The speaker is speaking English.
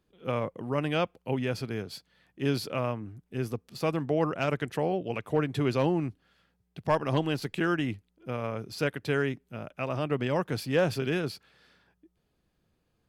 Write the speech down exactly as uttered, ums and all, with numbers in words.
uh, running up? Oh, yes, it is. Is um, is the southern border out of control? Well, according to his own Department of Homeland Security uh, Secretary uh, Alejandro Mayorkas, yes, it is.